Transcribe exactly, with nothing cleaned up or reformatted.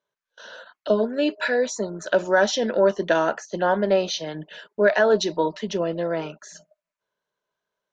Only persons of Russian Orthodox denomination were eligible to join the ranks.